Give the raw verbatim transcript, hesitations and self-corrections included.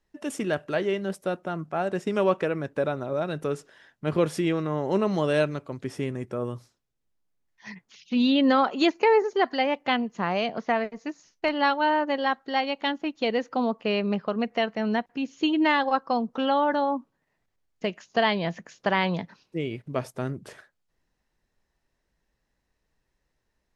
Si la playa ahí no está tan padre, sí me voy a querer meter a nadar, entonces mejor sí uno, uno moderno con piscina y todo. Sí, no, y es que a veces la playa cansa, ¿eh? O sea, a veces el agua de la playa cansa y quieres como que mejor meterte en una piscina, agua con cloro. Se extraña, se extraña. Sí, bastante.